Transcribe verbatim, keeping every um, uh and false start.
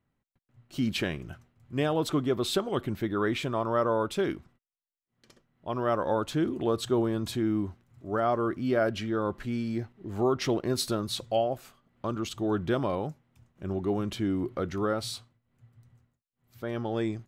keychain. Now let's go give a similar configuration on router R two. On router R two, let's go into router E I G R P virtual instance off underscore demo, and we'll go into address family